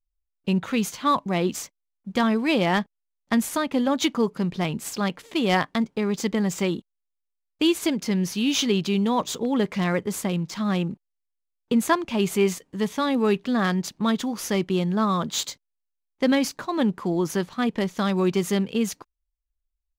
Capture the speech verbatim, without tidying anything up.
increased heart rate, diarrhea, and psychological complaints like fear and irritability. These symptoms usually do not all occur at the same time. In some cases, the thyroid gland might also be enlarged. The most common cause of hypothyroidism is